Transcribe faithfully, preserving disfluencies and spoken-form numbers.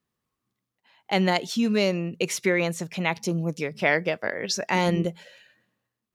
and that human experience of connecting with your caregivers. And